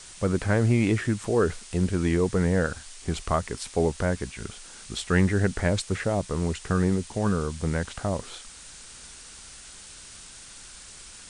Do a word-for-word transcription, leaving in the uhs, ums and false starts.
By the time he issued forth into the open air, his pockets full of packages, the stranger had passed the shop and was turning the corner of the next house.